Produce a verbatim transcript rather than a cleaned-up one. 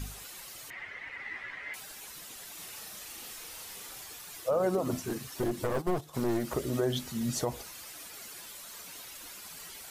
Ah ouais, non, mais c'est un monstre, mais quand, imagine, ils sortent.